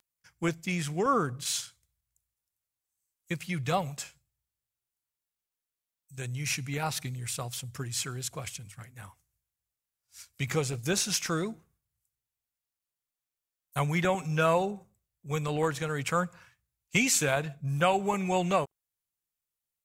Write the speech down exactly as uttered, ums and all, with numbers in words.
with these words. If you don't, then you should be asking yourself some pretty serious questions right now. Because if this is true, and we don't know when the Lord's going to return, he said, no one will know.